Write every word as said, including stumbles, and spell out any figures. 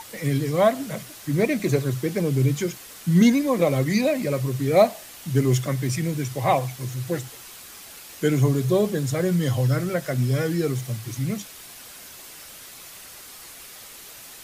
elevar, primero en que se respeten los derechos mínimos a la vida y a la propiedad de los campesinos despojados, por supuesto, pero sobre todo pensar en mejorar la calidad de vida de los campesinos